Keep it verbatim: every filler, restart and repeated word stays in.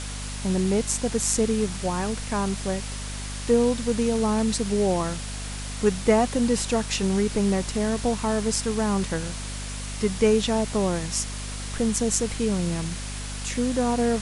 in the midst of a city of wild conflict, filled with the alarms of war, with death and destruction reaping their terrible harvest around her, did Dejah Thoris, Princess of Helium, true daughter of